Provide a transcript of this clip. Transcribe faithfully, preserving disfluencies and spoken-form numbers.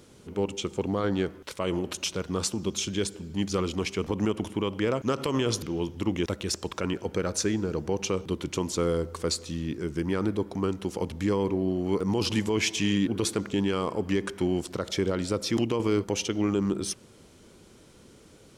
Wyborcze formalnie trwają od czternastu do trzydziestu dni, w zależności od podmiotu, który odbiera. Natomiast było drugie takie spotkanie operacyjne, robocze, dotyczące kwestii wymiany dokumentów, odbioru, możliwości udostępnienia obiektu w trakcie realizacji budowy poszczególnym